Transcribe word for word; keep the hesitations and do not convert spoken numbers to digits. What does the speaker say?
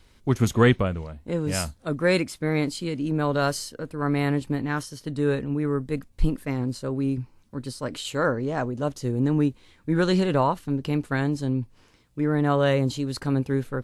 Which was great, by the way. It was yeah. a great experience. She had emailed us through our management and asked us to do it, and we were big Pink fans, so we were just like, sure, yeah, we'd love to. And then we, we really hit it off and became friends, and we were in L A, and she was coming through for